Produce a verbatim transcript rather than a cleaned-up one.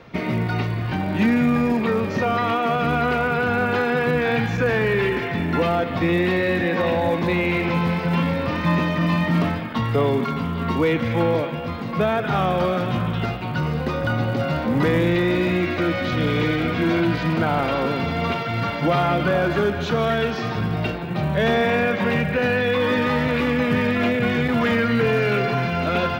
You will sigh and say, what did it all mean? Don't wait for that hour. Make the changes now. While there's a choice every day, we live a